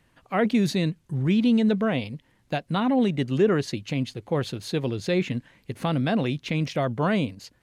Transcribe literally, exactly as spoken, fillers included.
argues in Reading in the Brain that not only did literacy change the course of civilization, it fundamentally changed our brains.